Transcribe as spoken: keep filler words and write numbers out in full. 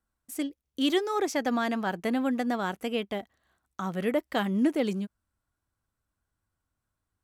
സിൽ ഇരുന്നൂറ് ശതമാനം വർദ്ധനവുണ്ടെന്ന വാർത്ത കേട്ട് അവരുടെ കണ്ണു തെളിഞ്ഞു.